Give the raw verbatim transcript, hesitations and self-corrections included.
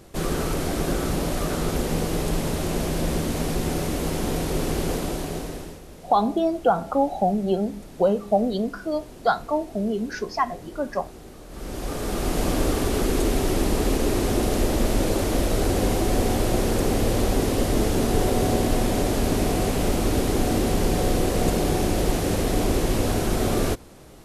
黄边短沟红萤为红萤科短沟红萤属下的一个种。